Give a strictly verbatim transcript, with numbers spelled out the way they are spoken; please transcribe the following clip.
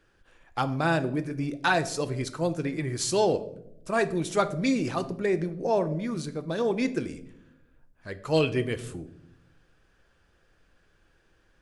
A man with the eyes of his country in his soul tried to instruct me how to play the war music of my own Italy. I called him a fool.